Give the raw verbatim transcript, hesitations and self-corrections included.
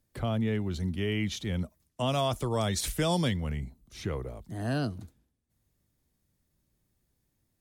Kanye was engaged in unauthorized filming when he showed up. Oh.